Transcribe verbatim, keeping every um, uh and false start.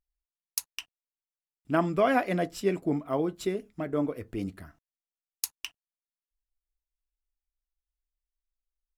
Nam Ndhoya en achiel kuom aoche madongo e piny ka.